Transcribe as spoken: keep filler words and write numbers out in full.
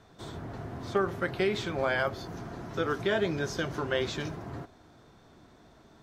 certification labs that are getting this information